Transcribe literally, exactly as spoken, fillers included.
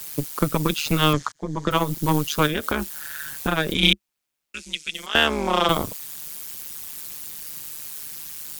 как обычно, какой бэкграунд был у человека. И не понимаем,